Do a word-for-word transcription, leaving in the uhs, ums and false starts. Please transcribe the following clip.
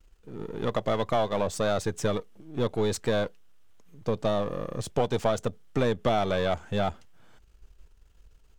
joka päivä kaukalossa ja sitten siellä joku iskee tota, Spotifysta play päälle ja, ja